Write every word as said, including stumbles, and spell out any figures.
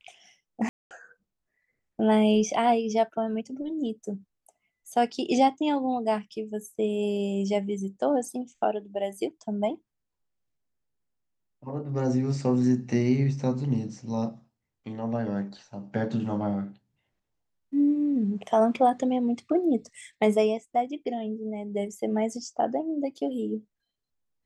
Mas, ai, Japão é muito bonito. Só que já tem algum lugar que você já visitou, assim, fora do Brasil também? Fora do Brasil, eu só visitei os Estados Unidos, lá em Nova York, sabe? Perto de Nova York. Hum, falam que lá também é muito bonito. Mas aí é cidade grande, né? Deve ser mais agitado ainda que o Rio.